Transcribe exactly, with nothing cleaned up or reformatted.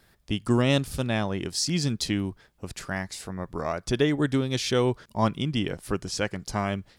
the grand finale of Season two of Tracks from Abroad. Today we're doing a show on India for the second time,